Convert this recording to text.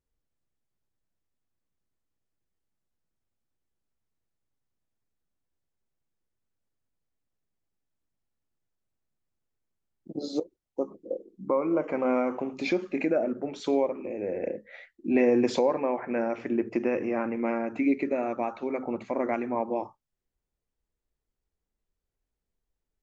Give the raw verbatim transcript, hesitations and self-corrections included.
بالظبط. طب بقول لك انا كنت شفت كده ألبوم صور ل... ل... لصورنا واحنا في الابتدائي، يعني ما تيجي كده ابعته لك ونتفرج عليه مع بعض.